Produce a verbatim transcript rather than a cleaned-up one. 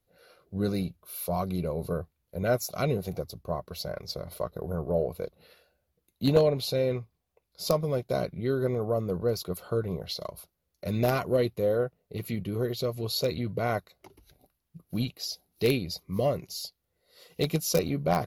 really foggied over. And that's, I don't even think that's a proper sentence. Uh, fuck it, we're going to roll with it. You know what I'm saying? Something like that, you're going to run the risk of hurting yourself. And that right there, if you do hurt yourself, will set you back weeks, days, months. It could set you back